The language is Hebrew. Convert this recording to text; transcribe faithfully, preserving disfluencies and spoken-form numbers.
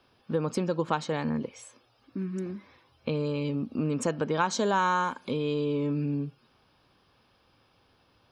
ומוצאים את הגופה של אנליס. Mm-hmm. נמצאת בדירה שלה,